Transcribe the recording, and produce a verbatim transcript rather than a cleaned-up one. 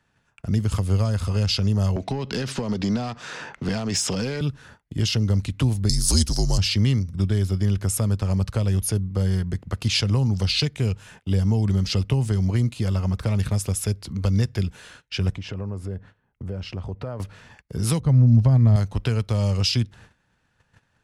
אני וחבריי אחרי השנים הארוכות, איפה המדינה ועם ישראל? יש שם גם כיתוב בעברית ובו מאשימים גדודי עז א-דין אל-קסאם את הרמטכ"ל היוצא בכישלון ובשקר לעמו ולממשלתו, ואומרים כי על הרמטכ"ל הנכנס לשאת בנטל של הכישלון הזה והשלכותיו. זו כמובן הכותרת הראשית